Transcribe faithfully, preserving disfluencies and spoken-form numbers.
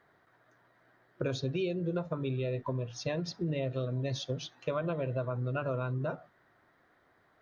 Procedien d'una família de comerciants neerlandesos que van haver d'abandonar Holanda.